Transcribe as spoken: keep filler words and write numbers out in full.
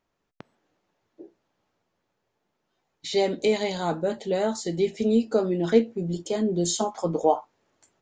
Jem Herrera Beutler se définit comme une républicaine de centre droit.